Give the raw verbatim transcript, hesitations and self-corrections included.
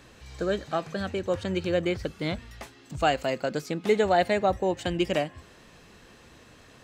तो गाइस आपको यहाँ पे एक ऑप्शन दिखेगा, देख सकते हैं वाईफाई का। तो सिंपली जो वाईफाई को आपको ऑप्शन दिख रहा है